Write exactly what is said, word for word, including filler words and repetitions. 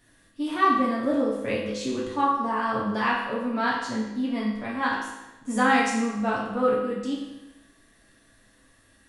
He had been a little afraid that she would talk loud, laugh overmuch, and even, perhaps, desire to move about the boat a good deal.